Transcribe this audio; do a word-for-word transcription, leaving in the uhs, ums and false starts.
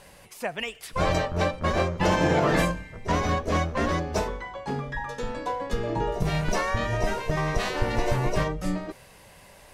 seven, eight.